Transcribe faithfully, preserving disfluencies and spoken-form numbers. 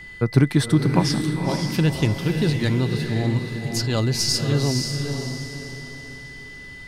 trucjes toe te passen? Maar ik vind het geen trucjes. Ik denk dat het gewoon iets realistischer is dan